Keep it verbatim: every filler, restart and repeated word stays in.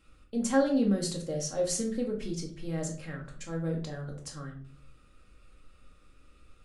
In telling you most of this, I have simply repeated Pierre's account, which I wrote down at the time.